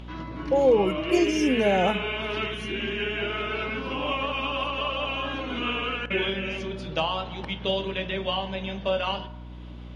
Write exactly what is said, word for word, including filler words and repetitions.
Oh, Kéline! Însuți, dar, iubitorule de oameni, împărat,